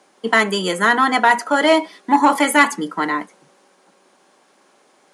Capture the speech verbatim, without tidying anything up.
بنده زنان بدکاره محافظت می کند.